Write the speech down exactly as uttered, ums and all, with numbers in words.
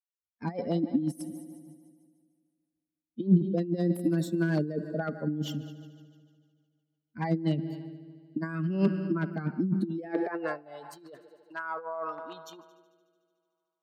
I N E C, Independent National Electoral Commission I N E C na-ahụ maka ntụliaka na Naịjirịa na-arụ ọrụ iji